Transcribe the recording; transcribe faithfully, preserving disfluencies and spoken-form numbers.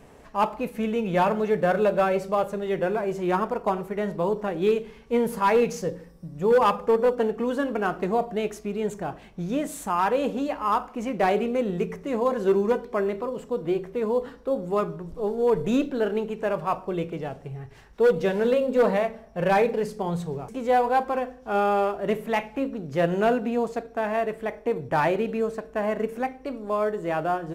आपकी फीलिंग, यार मुझे डर लगा, इस बात से मुझे डर लगा, इसे यहाँ पर कॉन्फिडेंस बहुत था। ये इनसाइट्स जो आप टोटल कंक्लूजन बनाते हो अपने एक्सपीरियंस का, ये सारे ही आप किसी डायरी में लिखते हो और ज़रूरत पड़ने पर उसको देखते हो, तो वो, वो डीप लर्निंग की तरफ आपको लेके जाते हैं। तो जर्नलिंग जो है राइट रिस्पॉन्स होगा। इसकी जगह पर रिफ्लेक्टिव जर्नल भी हो सकता है, रिफ्लेक्टिव डायरी भी हो सकता है। रिफ्लेक्टिव वर्ड ज़्यादा